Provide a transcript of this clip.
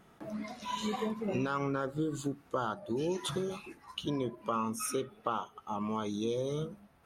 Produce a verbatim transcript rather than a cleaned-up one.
N'en avez-vous pas d'autres qui ne pensaient pas à moi hier?